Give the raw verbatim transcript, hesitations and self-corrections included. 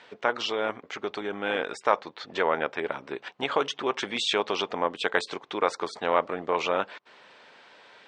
Także przygotujemy statut działania tej Rady. Nie chodzi tu oczywiście o to, że to ma być jakaś struktura skostniała, broń Boże.